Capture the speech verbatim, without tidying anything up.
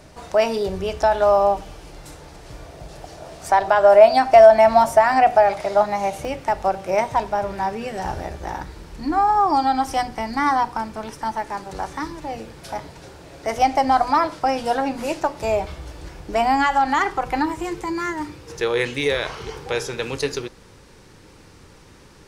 Pues invito a los salvadoreños que donemos sangre para el que los necesita, porque es salvar una vida, ¿verdad? No, uno no siente nada cuando le están sacando la sangre, y, pues, se siente normal, pues yo los invito a que vengan a donar porque no se siente nada. Hoy en día padecen de mucha insuficiencia.